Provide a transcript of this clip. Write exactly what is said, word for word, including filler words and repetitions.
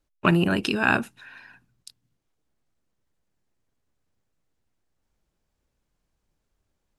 twenty like you have.